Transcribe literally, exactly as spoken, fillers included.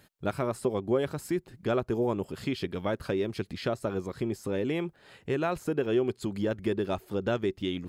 לאחר עשור רגוע יחסית, גל הטרור הנוכחי שגבה את חייהם של תשעה עשר אזרחים ישראלים, העלה על סדר היום את סוגיית גדר ההפרדה ואת יעילותה.